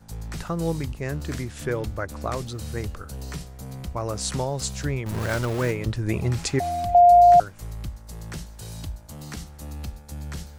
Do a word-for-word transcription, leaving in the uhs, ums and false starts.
tunnel began to be filled by clouds of vapor, while a small stream ran away into the interior.